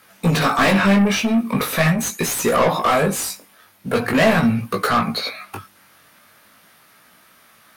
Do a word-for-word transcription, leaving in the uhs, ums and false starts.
Unter Einheimischen und Fans ist sie auch als "The Glen" bekannt.